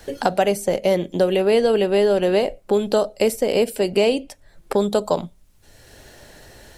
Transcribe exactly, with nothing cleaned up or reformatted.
aparece en doble u doble u doble u punto ese efe gate punto com.